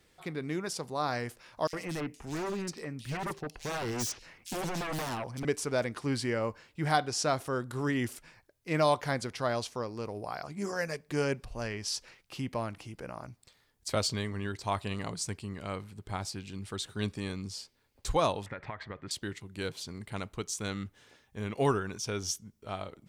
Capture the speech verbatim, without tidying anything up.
into newness of life are in a brilliant and beautiful place, even though now, in the midst of that inclusio, you had to suffer grief in all kinds of trials for a little while. You were in a good place. Keep on keeping on. It's fascinating. When you were talking, I was thinking of the passage in First Corinthians twelve that talks about the spiritual gifts and kind of puts them in an order. And it says, uh,